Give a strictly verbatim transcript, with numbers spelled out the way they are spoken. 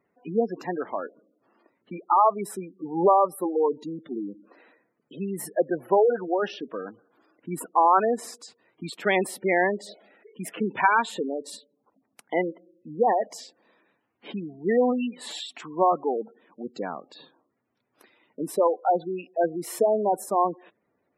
he has a tender heart. He obviously loves the Lord deeply. He's a devoted worshiper. He's honest. He's transparent. He's compassionate. And yet, he really struggled with doubt. And so, as we as we sang that song,